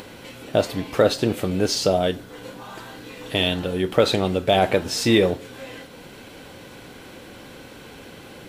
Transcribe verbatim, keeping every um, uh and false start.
has to be pressed in from this side, and uh, you're pressing on the back of the seal.